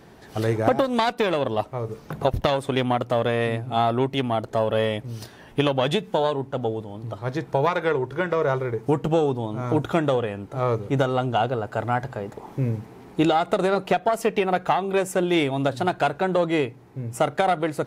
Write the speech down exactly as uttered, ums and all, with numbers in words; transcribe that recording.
But ಒಂದ್ ಮಾತು ಹೇಳೋರಲ್ಲ, ಹಫ್ತಾ ವಸೂಲಿ ಮಾಡ್ತಾವ್ರೆ, ಲೂಟಿ ಮಾಡ್ತಾವ್ರೆ, ಇಲ್ಲೊಬ್ಬ ಅಜಿತ್ ಪವಾರ್ ಹುಟ್ಟಬಹುದು ಅಂತ. ಅಜಿತ್ ಪವಾರ್ಗಳು ಹುಟ್ಕೊಂಡವ್ರೆ, ಆಲ್ರೆಡಿ ಹುಟ್ಟಬಹುದು ಅಂತ, ಹುಟ್ಕೊಂಡವ್ರೆ ಅಂತ. ಇದಲ್ಲ, ಹಂಗಾಗಲ್ಲ ಕರ್ನಾಟಕ ಇದು. ಇಲ್ಲ ಆ ತರದ ಏನೋ ಕೆಪಾಸಿಟಿ ಏನಾರ ಕಾಂಗ್ರೆಸ್ ಅಲ್ಲಿ ಒಂದಷ್ಟು ಜನ ಕರ್ಕೊಂಡೋಗಿ ಸರ್ಕಾರ ಬೆಳೆಸೋ